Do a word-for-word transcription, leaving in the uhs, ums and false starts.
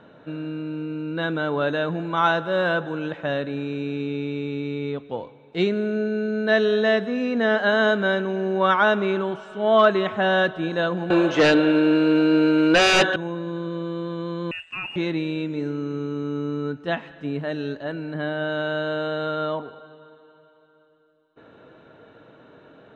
ولهم عذاب الحريق إن الذين آمنوا وعملوا الصالحات لهم جنات تجري من تحتها الأنهار